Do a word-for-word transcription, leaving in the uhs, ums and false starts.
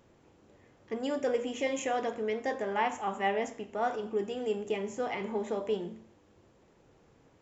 a new television show documented the lives of various people including Lim Thean Soo and Ho Sou Ping